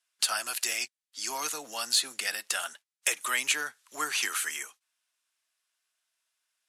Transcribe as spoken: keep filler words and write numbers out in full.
Time of day, you're the ones who get it done. At Grainger, we're here for you.